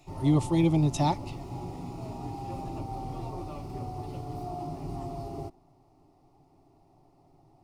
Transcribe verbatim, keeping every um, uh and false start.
Are you afraid of an attack?